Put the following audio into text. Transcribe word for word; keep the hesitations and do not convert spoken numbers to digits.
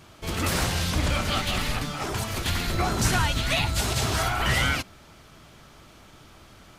Try this!